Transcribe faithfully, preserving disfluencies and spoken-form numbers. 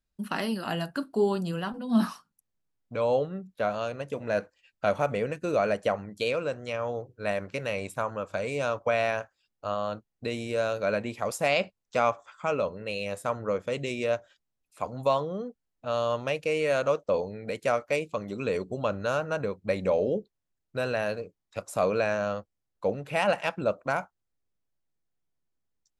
Cũng phải, gọi là, cúp cua nhiều lắm, đúng hông? Đúng, trời ơi, nói chung là thời khóa biểu nó cứ, gọi là, chồng chéo lên nhau, làm cái này xong rồi phải, ơ, qua, ờ, đi, ơ, gọi là, đi khảo sát cho khóa luận nè, xong rồi phải đi, ơ, phỏng vấn, ờ, mấy cái, ơ, đối tượng để cho cái phần dữ liệu của mình á, nó được đầy đủ, nên là thật sự là cũng khá là áp lực đó.